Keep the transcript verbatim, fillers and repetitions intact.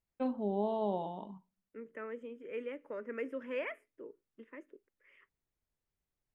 Que horror. Então a gente, ele é contra, mas o resto, ele faz tudo.